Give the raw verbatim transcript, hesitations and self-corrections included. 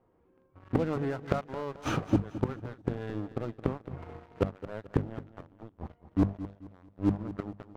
Buenos días, Carlos. Después de este introito, la verdad es que me ha gustado mucho. No me preguntan